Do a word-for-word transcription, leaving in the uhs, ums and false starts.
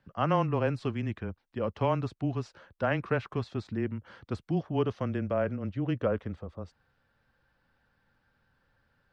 Anna und Lorenzo Wienicke, die Autoren des Buches Dein Crashkurs fürs Leben. Das Buch wurde von den beiden und Juri Galkin verfasst.